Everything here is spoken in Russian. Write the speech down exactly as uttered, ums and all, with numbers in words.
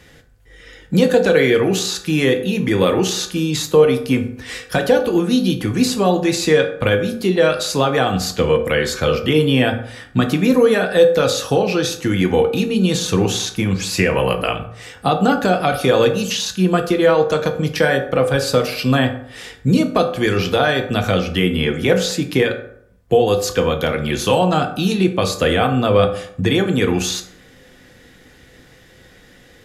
Некоторые русские и белорусские историки хотят увидеть в Висвалдисе правителя славянского происхождения, мотивируя это схожестью его имени с русским Всеволодом. Однако археологический материал, как отмечает профессор Шне, не подтверждает нахождение в Ерсике полоцкого гарнизона или постоянного древнерусского